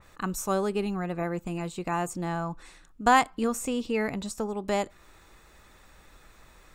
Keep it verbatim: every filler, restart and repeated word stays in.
I'm slowly getting rid of everything, as you guys know, but you'll see here in just a little bit.